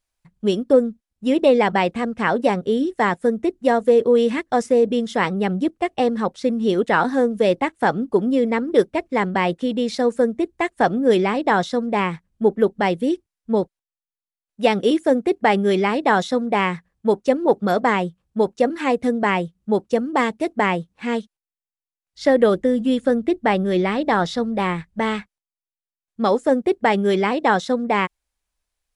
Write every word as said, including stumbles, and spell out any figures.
Nguyễn Tuân. Dưới đây là bài tham khảo dàn ý và phân tích do vê u i hát o xê biên soạn nhằm giúp các em học sinh hiểu rõ hơn về tác phẩm cũng như nắm được cách làm bài khi đi sâu phân tích tác phẩm Người lái đò sông Đà. Mục lục bài viết. một. Dàn ý phân tích bài Người lái đò sông Đà. một chấm một Mở bài. một chấm hai Thân bài. một chấm ba Kết bài. hai. Sơ đồ tư duy phân tích bài Người lái đò sông Đà. ba. Mẫu phân tích bài Người lái đò sông Đà.